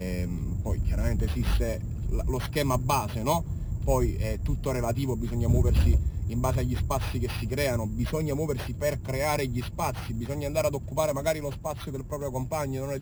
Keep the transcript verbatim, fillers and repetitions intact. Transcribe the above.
ehm, poi chiaramente esiste lo schema base, no? Poi è tutto relativo, bisogna muoversi in base agli spazi che si creano, bisogna muoversi per creare gli spazi, bisogna andare ad occupare magari lo spazio del proprio compagno, non è